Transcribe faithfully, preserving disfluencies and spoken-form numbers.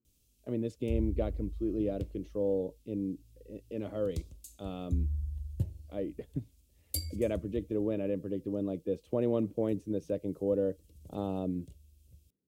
I mean, this game got completely out of control in in a hurry. Um, I again, I predicted a win. I didn't predict a win like this. twenty-one points in the second quarter. Um,